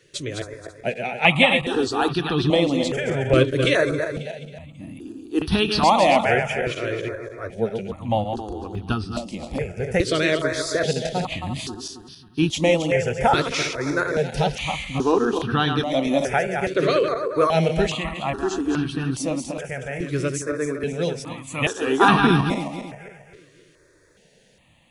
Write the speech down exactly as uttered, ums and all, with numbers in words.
me. I, I, I get it because I get those mailings too, but again, it takes on average, I, I've worked with multiple, it does not get paid. It takes on average seven touches. Each mailing is a touch. Are you not going to touch the voters to try and get them? I mean, that's how you get the vote. Well, I'm appreciative. I appreciate you understand the seven touch campaign because that's the thing we do in real estate. So, there you go.